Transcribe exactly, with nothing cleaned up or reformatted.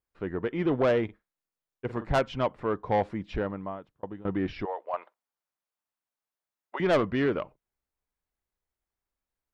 figure. But either way, if we're catching up for a coffee, Chairman Ma, it's probably going to be a short one. We can have a beer, though.